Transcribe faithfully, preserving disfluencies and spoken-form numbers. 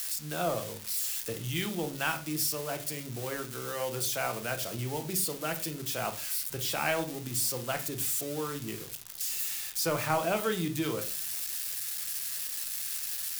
know that you will not be selecting boy or girl, this child or that child. You won't be selecting the child. The child will be selected for you. So however you do it,